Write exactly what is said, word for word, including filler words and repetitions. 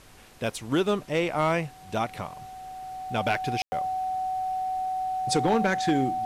That's rhythm A I dot com. Now back to the show. So going back to